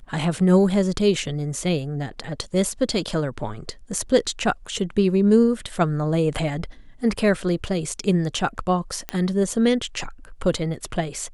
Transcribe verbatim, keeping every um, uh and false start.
I have no hesitation in saying that at this particular point, the split chuck should be removed from the lathe head and carefully placed in the chuck box and the cement chuck put in its place.